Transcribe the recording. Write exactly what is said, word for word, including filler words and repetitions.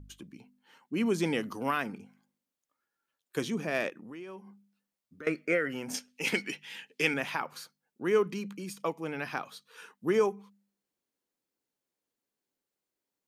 used to be. We was in there grimy because you had real Bay Areans in, in the house, real deep East Oakland in the house, real